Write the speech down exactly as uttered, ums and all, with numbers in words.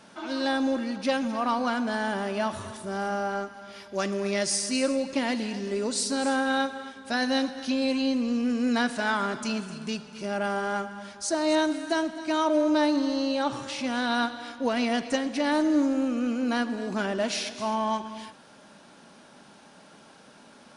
يعلم الجهر وما يخفى ونيسرك لليسرى فذكر إن نفعت الذكرى سيذكر من يخشى ويتجنبها الأشقى